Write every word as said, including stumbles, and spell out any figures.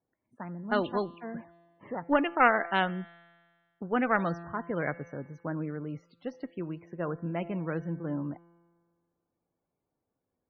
Simon Winchester. Oh, well, yeah. One of our um, one of our most popular episodes is one we released just a few weeks ago with Megan Rosenblum.